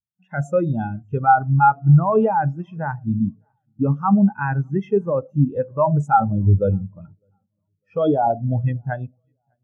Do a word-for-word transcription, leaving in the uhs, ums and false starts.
کسایی هستند که بر مبنای ارزش تحلیلی یا همون ارزش ذاتی اقدام به سرمایه گذاری میکنن. شاید مهمترین